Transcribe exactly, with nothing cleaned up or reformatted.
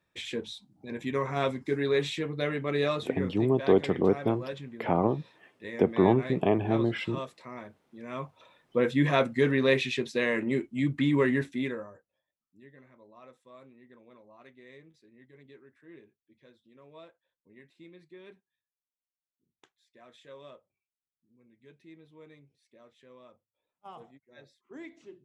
Ein junger deutscher Leutnant, Karl, der blonden Einheimischen, Scouts show up. When the good team is winning, scouts show up. Oh, so if you guys preach it,